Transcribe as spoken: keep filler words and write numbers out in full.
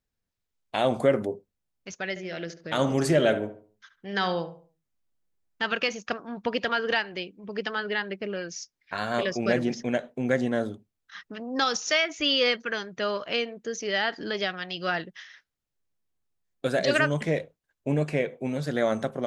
Ah, un cuervo. Es parecido a los Ah, un cuervos. murciélago. No, no, porque sí es como un poquito más grande, un poquito más grande que los, que Ah, los un gallin, cuervos. una, un gallinazo. No sé si de pronto en tu ciudad lo llaman igual. O sea, Yo es creo uno que, uno que uno se levanta por